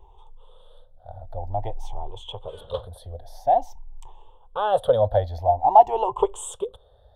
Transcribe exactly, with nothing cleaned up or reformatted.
Uh, gold nuggets. Right, let's check out this book and see what it says. Ah, it's twenty-one pages long. I might do a little quick skip